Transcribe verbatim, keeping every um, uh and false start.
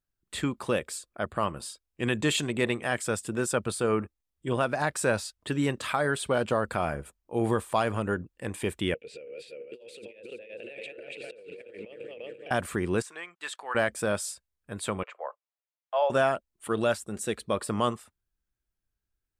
Two clicks, I promise. In addition to getting access to this episode, you'll have access to the entire Swag archive, over five hundred fifty episodes. Ad-free listening, Discord access, and so much more. All that for less than six bucks a month.